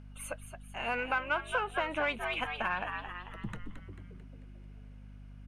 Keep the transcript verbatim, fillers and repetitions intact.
And I'm not sure if androids get that.